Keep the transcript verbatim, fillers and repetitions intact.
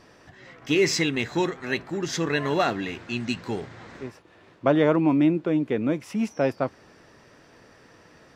que es el mejor recurso renovable, indicó. Va a llegar un momento en que no exista esta